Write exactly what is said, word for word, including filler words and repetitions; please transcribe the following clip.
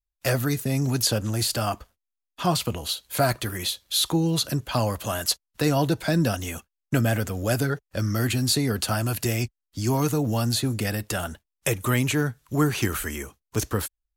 everything would suddenly stop. Hospitals, factories, schools, and power plants, they all depend on you. No matter the weather, emergency, or time of day, you're the ones who get it done. At Grainger, we're here for you with prof-